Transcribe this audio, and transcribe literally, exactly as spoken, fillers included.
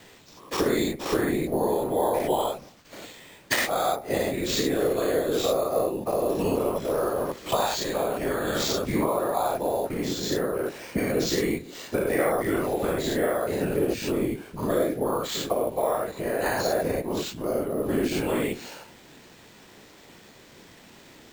pre, pre-World War One. Uh, and you see there, there's a, a, a aluminum or plastic on here, there's a few other eyeball pieces here, but you're going to see that they are beautiful things. They are individually great works of art, and as I think was uh, originally